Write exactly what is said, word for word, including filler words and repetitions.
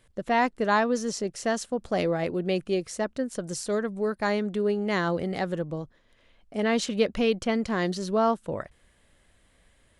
The fact that I was a successful playwright would make the acceptance of the sort of work I am doing now inevitable, and I should get paid ten times as well for it.